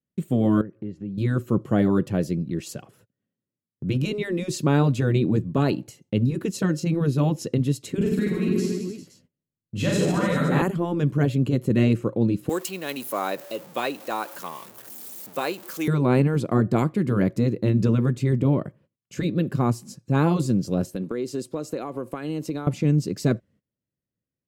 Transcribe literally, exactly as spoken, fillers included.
twenty-four is the year for prioritizing yourself. Begin your new smile journey with Byte, and you could start seeing results in just two to three weeks. Just order your at-home impression kit today for only fourteen ninety-five at byte dot com. Byte clear aligners are doctor-directed and delivered to your door. Treatment costs thousands less than braces, plus they offer financing options, except